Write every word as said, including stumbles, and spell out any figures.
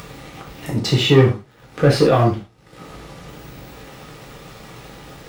and tissue, press it on.